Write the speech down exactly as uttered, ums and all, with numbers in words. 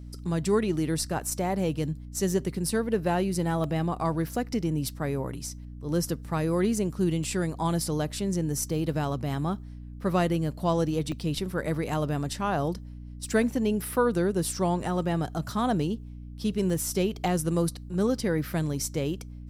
Majority Leader Scott Stadhagen says that the conservative values in Alabama are reflected in these priorities. The list of priorities include ensuring honest elections in the state of Alabama, providing a quality education for every Alabama child, strengthening further the strong Alabama economy, keeping the state as the most military-friendly state,